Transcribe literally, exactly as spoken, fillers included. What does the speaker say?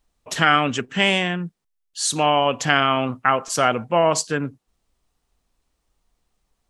town Japan, small town outside of Boston.